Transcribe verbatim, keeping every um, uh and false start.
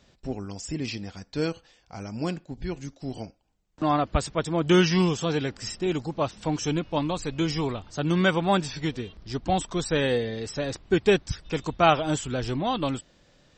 pour lancer les générateurs à la moindre coupure du courant. On a passé pratiquement deux jours sans électricité et le groupe a fonctionné pendant ces deux jours-là. Ça nous met vraiment en difficulté. Je pense que c'est, c'est peut-être quelque part un soulagement dans le